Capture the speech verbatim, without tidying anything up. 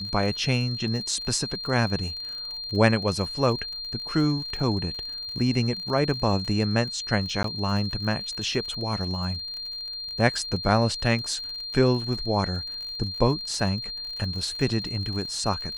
by a change in its specific gravity. When it was afloat, the crew towed it, leading it right above the immense trench outlined to match the ship's waterline. Next, the ballast tanks filled with water, the boat sank and was fitted into its socket.